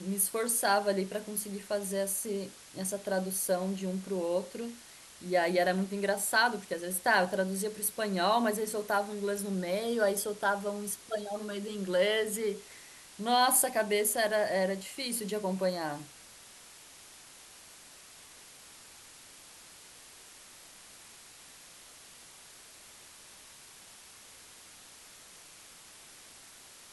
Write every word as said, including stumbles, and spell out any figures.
me esforçava ali para conseguir fazer esse, essa tradução de um para o outro. E aí era muito engraçado, porque às vezes, tá, eu traduzia para o espanhol, mas aí soltava um inglês no meio, aí soltava um espanhol no meio do inglês e, nossa, a cabeça era, era difícil de acompanhar.